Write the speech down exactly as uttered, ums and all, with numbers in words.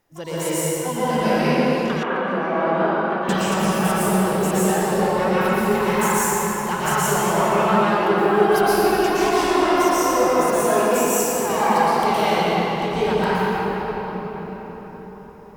that is on the way.